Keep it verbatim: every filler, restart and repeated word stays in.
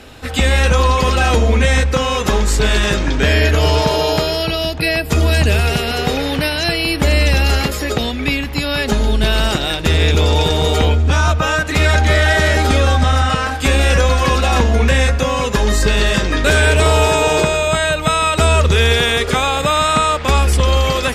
Quiero la une todo un sendero. Lo que fuera una idea se convirtió en un anhelo. La patria que yo más quiero la une todo un sendero.